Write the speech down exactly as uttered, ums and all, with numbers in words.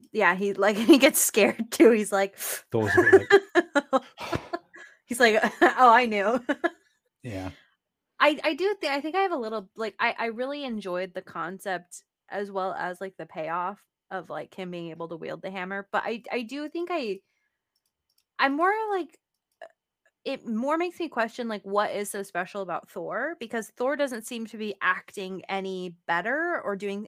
Yeah, he like he gets scared too. He's like, Thor's a bit like he's like, oh, I knew. Yeah. I, I do think I think I have a little like I, I really enjoyed the concept as well as like the payoff of like him being able to wield the hammer, but I I do think I I'm more like it more makes me question like what is so special about Thor, because Thor doesn't seem to be acting any better or doing